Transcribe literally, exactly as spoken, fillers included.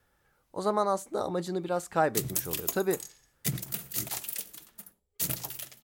O zaman aslında amacını biraz kaybetmiş oluyor. Tabii